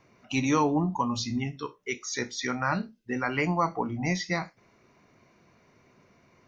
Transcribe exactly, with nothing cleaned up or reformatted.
adquirió un conocimiento excepcional de la lengua polinesia